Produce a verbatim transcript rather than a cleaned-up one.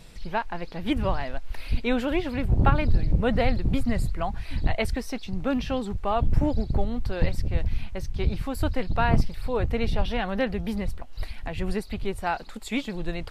ce qui va avec la vie de vos rêves. Et aujourd'hui, je voulais vous parler du modèle de business plan. Est-ce que c'est une bonne chose ou pas, pour ou contre? Est-ce que, est-ce qu'il faut sauter le pas? Est-ce qu'il faut télécharger un modèle de business plan? Je vais vous expliquer ça tout de suite. Je vais vous donner